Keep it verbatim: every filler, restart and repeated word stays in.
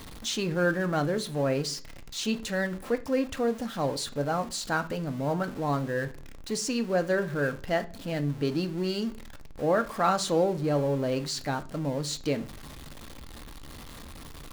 she heard her mother's voice, she turned quickly toward the house without stopping a moment longer to see whether her pet hen Biddy Wee or cross old Yellowlegs got the most dinner.